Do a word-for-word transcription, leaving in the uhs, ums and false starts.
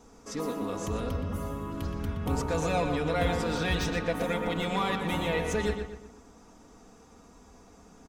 Села глаза. Он сказал: мне нравятся женщины, которые понимают меня и ценят